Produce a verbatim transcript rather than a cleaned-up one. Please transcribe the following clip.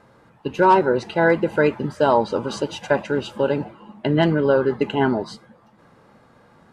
The drivers carried the freight themselves over such treacherous footing and then reloaded the camels.